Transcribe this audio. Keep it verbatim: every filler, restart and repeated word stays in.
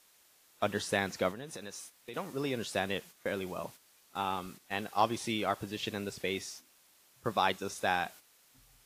understands governance, and it's, they don't really understand it fairly well. Um, and obviously, our position in the space provides us that